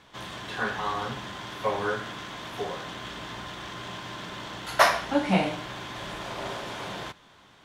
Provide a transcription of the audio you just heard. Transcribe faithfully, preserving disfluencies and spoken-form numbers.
Turn on, forward, forward. Okay.